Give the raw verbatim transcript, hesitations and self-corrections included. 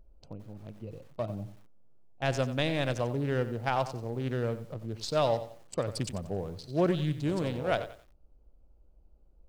twenty-one, I get it. But as a man, as a leader of your house, as a leader of, of yourself, that's what I teach my boys. What are you doing? Right.